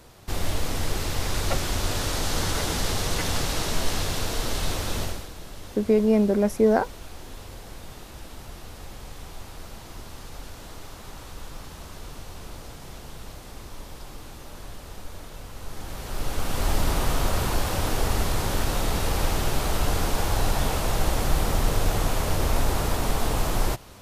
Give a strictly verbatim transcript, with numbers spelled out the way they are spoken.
Estoy viendo la ciudad.